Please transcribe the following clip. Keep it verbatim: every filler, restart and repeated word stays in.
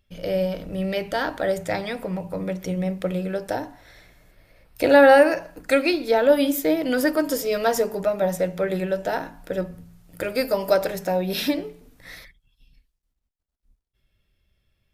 eh, mi meta para este año como convertirme en políglota. Que la verdad creo que ya lo hice. No sé cuántos idiomas se ocupan para ser políglota, pero creo que con cuatro está bien.